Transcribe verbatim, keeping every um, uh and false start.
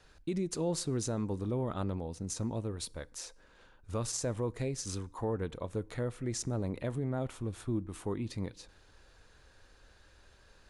Idiots also resemble the lower animals in some other respects. Thus, several cases are recorded of their carefully smelling every mouthful of food before eating it.